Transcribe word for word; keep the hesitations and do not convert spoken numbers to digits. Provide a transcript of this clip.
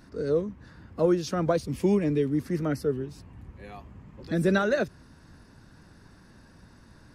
The hell? I was just trying to buy some food and they refused my service. Yeah. Well, and then I left.